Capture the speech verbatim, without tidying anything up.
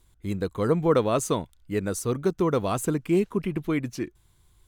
இந்த குழம்போட வாசம் என்ன சொர்க்கத்தோட வாசலுக்கே கூட்டிட்டு போயிடுச்சு.